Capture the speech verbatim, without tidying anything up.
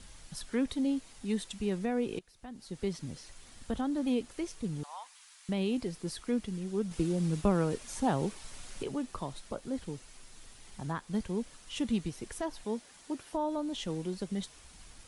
Scrutiny used to be a very expensive business, but under the existing law, made as the scrutiny would be in the borough itself, it would cost but little, and that little, should he be successful, would fall on the shoulders of Mister